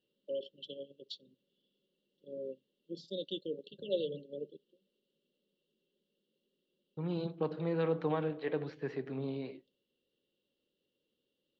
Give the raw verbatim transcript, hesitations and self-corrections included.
পড়াশোনা সেভাবে হচ্ছে না। তো বুঝছি না কি করবো, কি করা যায় বন্ধু বলো তো একটু। তুমি প্রথমে ধরো, তোমার যেটা বুঝতেছি তুমি